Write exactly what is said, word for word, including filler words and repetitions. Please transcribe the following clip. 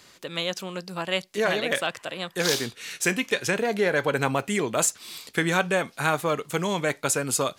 Men jag tror att du har rätt i ja, den exakta. Jag vet inte. Sen, tyckte, sen reagerade jag på den här Matildas. För vi hade här för, för någon vecka sedan så